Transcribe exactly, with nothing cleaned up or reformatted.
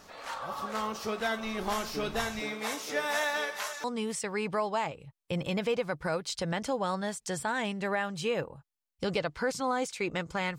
New Cerebral Way, an innovative approach to mental wellness designed around you. You'll get a personalized treatment plan